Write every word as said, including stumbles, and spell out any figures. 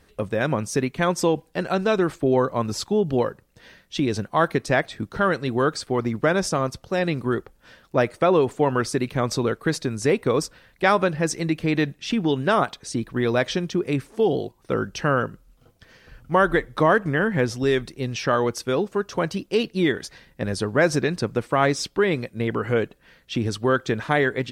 of them on city council and another four on the school board. She is an architect who currently works for the Renaissance Planning Group. Like fellow former city councilor Kristen Zakos, Galvin has indicated she will not seek re-election to a full third term. Margaret Gardner has lived in Charlottesville for twenty-eight years and is a resident of the Fry Spring neighborhood. She has worked in higher education